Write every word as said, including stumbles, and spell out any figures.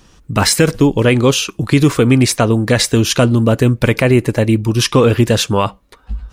Baztertu, oraingoz, ukitu feministadun gazte euskaldun baten prekarietateri buruzko egitasmoa.